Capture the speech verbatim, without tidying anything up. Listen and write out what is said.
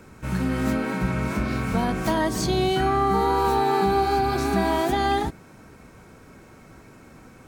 私を